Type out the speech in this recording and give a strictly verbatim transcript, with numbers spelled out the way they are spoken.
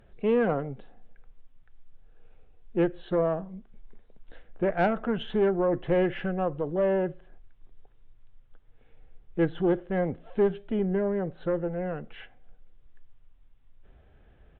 and it's uh, the accuracy of rotation of the lathe is within fifty millionths of an inch.